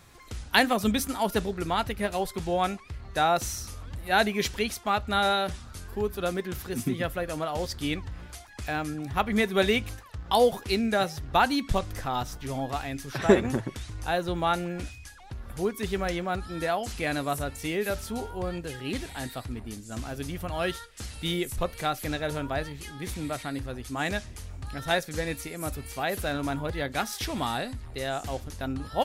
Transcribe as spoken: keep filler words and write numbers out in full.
einfach so ein bisschen aus der Problematik herausgeboren, dass ja die Gesprächspartner kurz- oder mittelfristig ja vielleicht auch mal ausgehen. Ähm, habe ich mir jetzt überlegt, auch in das Buddy-Podcast-Genre einzusteigen. Also man holt sich immer jemanden, der auch gerne was erzählt dazu und redet einfach mit ihm zusammen. Also die von euch, die Podcast generell hören, weiß ich, wissen wahrscheinlich, was ich meine. Das heißt, wir werden jetzt hier immer zu zweit sein und mein heutiger Gast schon mal, der auch dann